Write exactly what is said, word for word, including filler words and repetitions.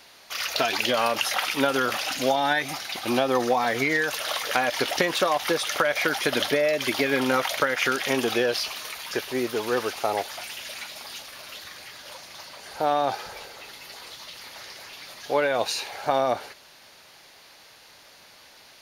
type jobs. Another Y, another Y here. I have to pinch off this pressure to the bed to get enough pressure into this to feed the river tunnel. Uh, what else? Uh,